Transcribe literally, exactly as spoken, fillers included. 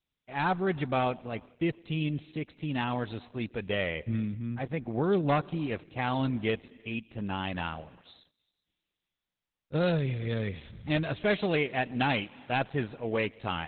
average about like fifteen, sixteen hours of sleep a day. Mm-hmm. I think we're lucky if Callan gets eight to nine hours. Ay, ay, ay. And especially at night, that's his awake time.